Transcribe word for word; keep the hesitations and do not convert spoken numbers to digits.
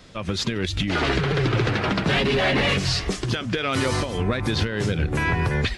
Office nearest you. ninety-nine X. Jump dead on your phone right this very minute.